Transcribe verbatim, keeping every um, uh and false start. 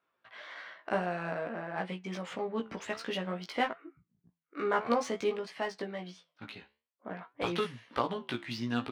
heu, avec des enfants ou autre pour faire ce que j'avais envie de faire. Maintenant, c'était une autre phase de ma vie. OK. Voilà et Pardon f pardon de te cuisiner un peu